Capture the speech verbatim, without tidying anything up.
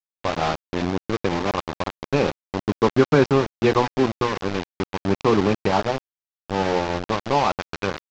para que el músculo tenga una razón para crecer. Con tu propio peso llega un punto en el que con mucho volumen que hagas, no, no, no vas a crecer.